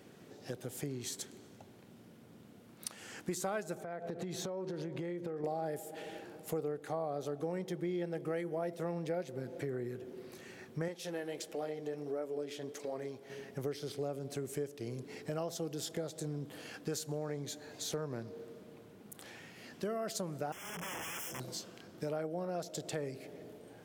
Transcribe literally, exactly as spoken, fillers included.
at the feast. Besides the fact that these soldiers who gave their life for their cause are going to be in the great white throne judgment period, mentioned and explained in Revelation twenty and verses eleven through fifteen, and also discussed in this morning's sermon. There are some valuable lessons that I want us to take